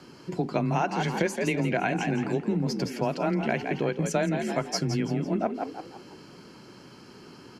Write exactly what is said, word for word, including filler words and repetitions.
Die programmatische Festlegung der einzelnen Gruppen musste fortan gleichbedeutend sein mit Fraktionierung und Ab